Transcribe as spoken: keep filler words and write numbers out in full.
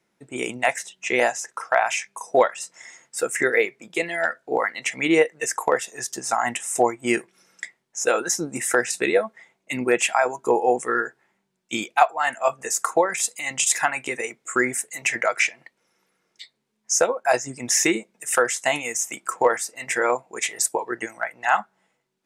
to be a Next.js crash course. So if you're a beginner or an intermediate, this course is designed for you. So this is the first video in which I will go over the outline of this course and just kind of give a brief introduction. So as you can see, the first thing is the course intro, which is what we're doing right now.